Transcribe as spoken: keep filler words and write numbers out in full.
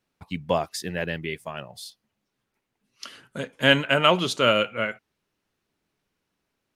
Bucks in that N B A Finals. And and I'll just uh, uh